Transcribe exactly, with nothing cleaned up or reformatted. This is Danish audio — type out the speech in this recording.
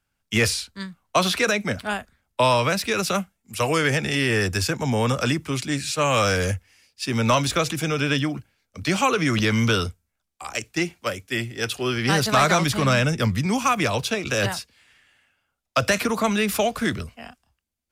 Yes. Mm. Og så sker der ikke mere. Nej. Og hvad sker der så? Så ryger vi hen i december måned, og lige pludselig så øh, siger man, nå, vi skal også lige finde ud af det der jul. Jamen, det holder vi jo hjemme ved. Ej, det var ikke det. Jeg troede, vi, vi havde snakket om, vi skulle noget andet. Jamen, vi, nu har vi aftalt, at... Ja. Og der kan du komme lidt i forkøbet. Ja.